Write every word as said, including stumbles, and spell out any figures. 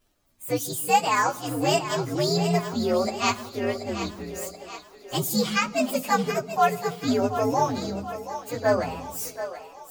So she set out and went and gleaned in the field after the reapers. And she happened to come to the part of the field belonging to Boaz.